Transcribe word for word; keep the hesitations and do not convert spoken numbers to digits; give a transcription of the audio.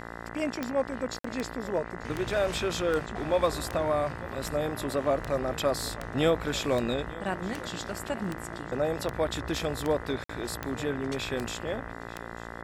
z pięciu złotych do czterdziestu złotych. Dowiedziałem się, że umowa została z najemcą zawarta na czas nieokreślony. Radny Krzysztof Stawnicki. Najemca płaci tysiąc złotych spółdzielni miesięcznie.